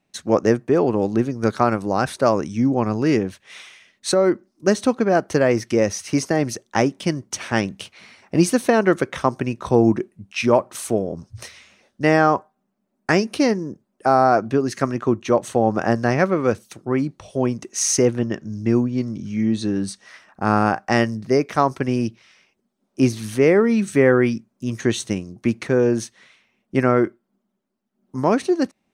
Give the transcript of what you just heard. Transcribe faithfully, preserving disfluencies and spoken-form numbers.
what they've built or living the kind of lifestyle that you want to live. So let's talk about today's guest. His name's Akin Tank, and he's the founder of a company called Jotform. Now, Akin uh, built this company called Jotform, and they have over three point seven million users, uh, and their company is very, very interesting because, you know, most of the